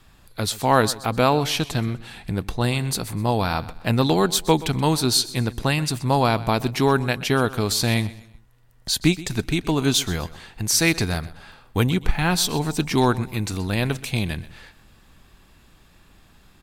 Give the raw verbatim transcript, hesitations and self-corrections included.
as far as Abel Shittim in the plains of Moab. And the Lord spoke to Moses in the plains of Moab by the Jordan at Jericho, saying, Speak to the people of Israel, and say to them, When you pass over the Jordan into the land of Canaan,